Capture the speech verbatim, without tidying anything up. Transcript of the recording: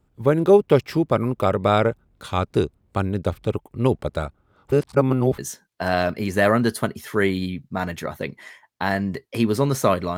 وۄنہِ گوٚو، تۄہہِ چھُو پنُن کارٕبار کھاتہٕ، پننہِ دفترُک نوٚو پتہ، تہٕ Um, he's their under twenty-three manager, I think, and he was on the sideline.